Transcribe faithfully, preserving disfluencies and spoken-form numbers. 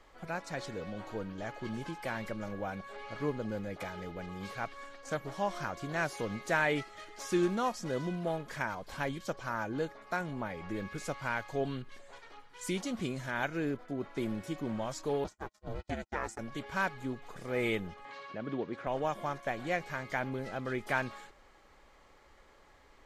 พระชัยเฉลิมมงคลและคุณนิติการกำลังวันร่วมดำเนินรายการในวันนี้ครับสำหรับหัวข้อข่าวที่น่าสนใจสื่อนอกเสนอมุมมองข่าวไทยยุบสภาเลือกตั้งใหม่เดือนพฤษภาคมสีจิ้นผิงหารือปูตินที่กรุงมอสโกเจรจาสันติภาพยูเครนและมาดูบทวิเคราะห์ว่าความแตกแยกทางการเมืองอเมริกัน